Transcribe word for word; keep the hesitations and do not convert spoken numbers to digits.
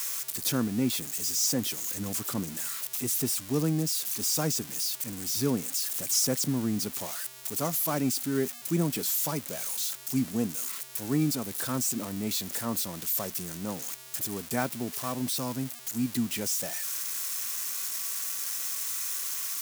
Determination is essential in overcoming them. It's this willingness, decisiveness, and resilience that sets Marines apart. With our fighting spirit, we don't just fight battles, we win them. Marines are the constant our nation counts on to fight the unknown. And through adaptable problem solving, we do just that.